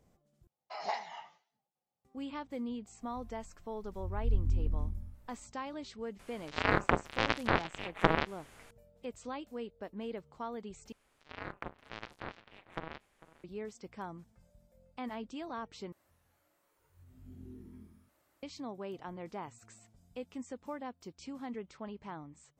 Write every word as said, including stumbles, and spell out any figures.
We have the Need small desk foldable writing table. A stylish wood finish gives this folding desk a great look. It's lightweight but made of quality steel for years to come. An ideal option. Additional weight on their desks. It can support up to two hundred twenty pounds.